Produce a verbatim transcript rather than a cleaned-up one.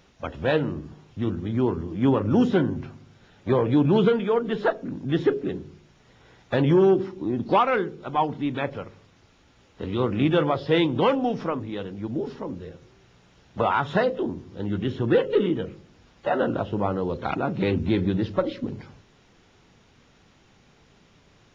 But when you, you, you are loosened, you, you loosened your discipline, discipline, and you quarreled about the matter, then your leader was saying, don't move from here, and you moved from there. But asaytum, and you disobeyed the leader, then Allah subhanahu wa ta'ala gave, gave you this punishment.